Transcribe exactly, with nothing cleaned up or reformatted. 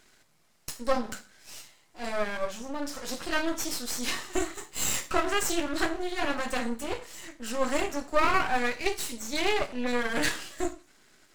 Donc, euh, je vous montre, j'ai pris la notice aussi. Comme ça, si je m'ennuie à la maternité, j'aurai de quoi euh, étudier le...